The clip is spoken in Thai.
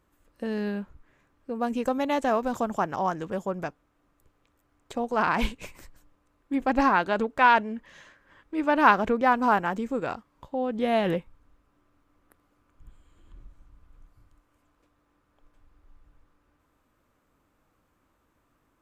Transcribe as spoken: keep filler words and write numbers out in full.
เออคือบางทีก็ไม่แน่ใจว่าเป็นคนขวัญอ่อนหรือเป็นคนแบบโชคร้าย มีปัญหากับทุกการมีปัญหากับทุกยานพาหนะที่ฝึกอะโคตรแย่เลย